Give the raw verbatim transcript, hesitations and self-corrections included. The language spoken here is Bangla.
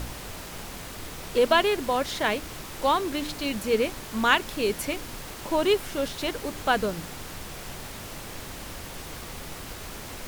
এবারের বর্ষায় কম বৃষ্টির জেরে মার খেয়েছে খরিফ শস্যের উৎপাদন।